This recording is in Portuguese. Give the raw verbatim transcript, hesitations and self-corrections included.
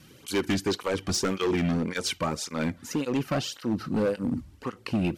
os artistas que vais passando ali no, nesse espaço, não é? Sim, ali faz tudo. Porquê?